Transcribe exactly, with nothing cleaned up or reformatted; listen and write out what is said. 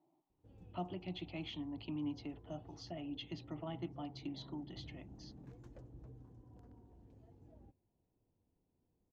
Public education in the community of Purple Sage is provided by two school districts.